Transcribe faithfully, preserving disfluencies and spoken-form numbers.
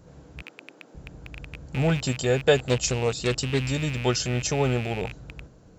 мультики опять началось я тебя делить больше ничего не буду